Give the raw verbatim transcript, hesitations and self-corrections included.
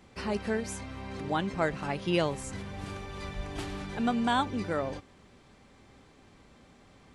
hikers, one part high heels. I'm a mountain girl.